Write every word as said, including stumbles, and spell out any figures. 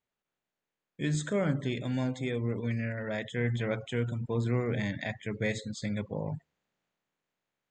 He is currently a multi-award winner writer, director, composer and actor based in Singapore.